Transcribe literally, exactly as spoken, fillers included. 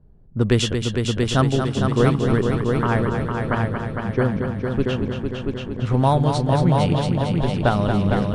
The bishop, the bishop, assembled from Great Britain, Ireland, France, Germany, Switzerland, from almost every nation, municipality,